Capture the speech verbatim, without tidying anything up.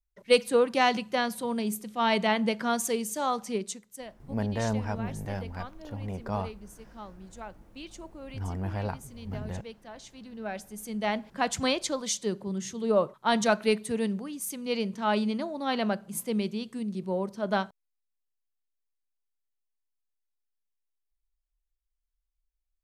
Rektör geldikten sonra istifa eden dekan sayısı altıya çıktı. Bugün işte üniversite dekan ve öğretim görevlisi kalmayacak. Birçok öğretim görevlisinin de Hacı Bektaş Veli Üniversitesi'nden kaçmaya çalıştığı konuşuluyor. Ancak rektörün bu isimlerin tayinini onaylamak istemediği gün gibi ortada.